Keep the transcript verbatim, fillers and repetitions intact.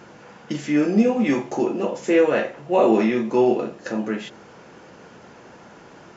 If you knew you could not fail, right, what would you go accomplish?